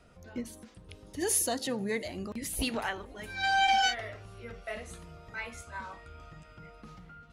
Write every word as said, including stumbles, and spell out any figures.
Yes. This is such a weird angle. You see what I look like? You're, you're better spice now.